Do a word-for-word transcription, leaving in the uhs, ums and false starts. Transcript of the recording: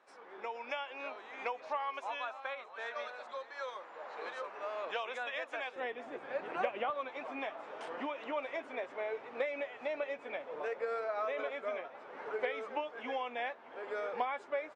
No nothing, no promises. On my face, baby. What's this gonna be on? Yo, this is the internet, right? This is y'all on the internet. You you on the internet, man. Name name an internet. Nigga, name an internet. Facebook, you on that? Nigga. MySpace.